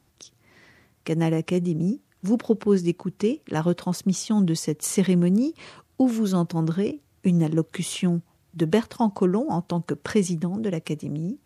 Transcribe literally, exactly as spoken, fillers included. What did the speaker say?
Canal Académie vous propose d'écouter la retransmission de cette cérémonie où vous entendrez une allocution de Bertrand Collomb en tant que président de l'Académie,